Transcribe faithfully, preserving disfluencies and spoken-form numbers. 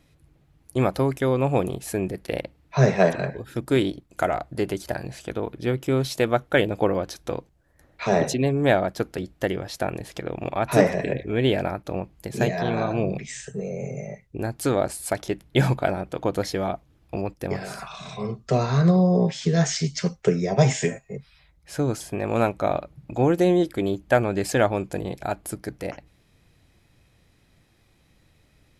今東京の方に住んでて、はいはいはい。福井から出てきたんですけど、上京してばっかりの頃はちょっと、1はい。年目はちょっと行ったりはしたんですけど、もう暑くはいはいはい。て無理やなと思って、い最近はやー、無も理っすね。う夏は避けようかなと今年は思っていやー、ます。ほんとあの日差しちょっとやばいっすよね。そうですね、もうなんかゴールデンウィークに行ったのですら本当に暑くて、